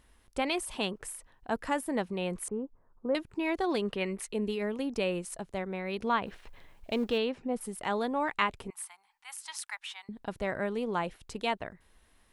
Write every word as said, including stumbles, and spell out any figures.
Dennis Hanks, a cousin of Nancy, lived near the Lincolns in the early days of their married life and gave Missus Eleanor Atkinson this description of their early life together.